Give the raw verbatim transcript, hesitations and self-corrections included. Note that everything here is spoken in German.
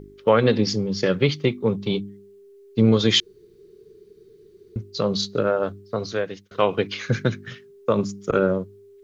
Freunde, die sind mir sehr wichtig und die, die muss ich, sonst, äh, sonst werde ich traurig. Sonst äh,